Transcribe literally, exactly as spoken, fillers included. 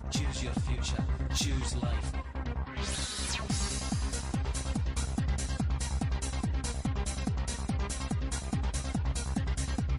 Choose your future. Choose life.